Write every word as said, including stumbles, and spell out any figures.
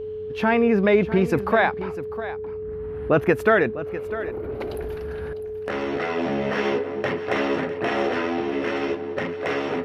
Chinese-made piece of crap. Piece of crap. Let's get started. Let's get started.